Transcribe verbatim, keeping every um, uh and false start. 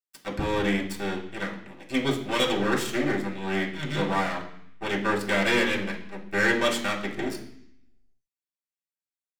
ability to, you know, he was one of the worst shooters in the league mm-hmm. for a while when he first got in, and very much not the case